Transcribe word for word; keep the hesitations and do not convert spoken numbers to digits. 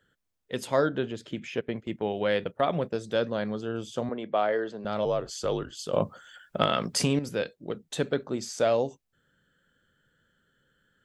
it's hard to just keep shipping people away. The problem with this deadline was there's so many buyers and not a lot of sellers. So um, teams that would typically sell